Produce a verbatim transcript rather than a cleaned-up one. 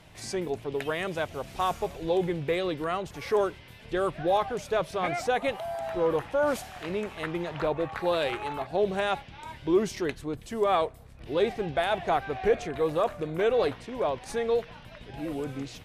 Single for the Rams after a pop-up. Logan Bailey grounds to short. Derek Walker steps on second. Throw to first. Inning-ending double play. In the home half, Blue Streaks with two out. Lathan Babcock, the pitcher, goes up the middle. A two-out single, but he would be